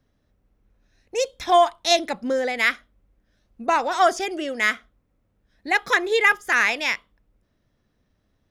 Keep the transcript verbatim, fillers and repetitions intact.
นี่โทรเองกับมือเลยนะบอกว่าโอเชียนวิวนะแล้วคนที่รับสายเนี่ย